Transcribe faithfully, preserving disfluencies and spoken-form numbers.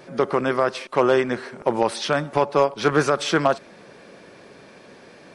dokonywać kolejnych obostrzeń po to, żeby zatrzymać